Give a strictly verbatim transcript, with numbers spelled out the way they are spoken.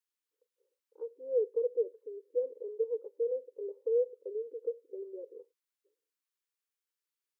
Ha sido deporte de exhibición en dos ocasiones en los Juegos Olímpicos de Invierno.